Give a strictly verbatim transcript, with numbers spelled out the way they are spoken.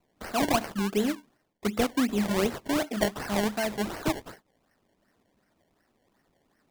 Treiberflügel bedecken die Hälfte oder teilweise Schutz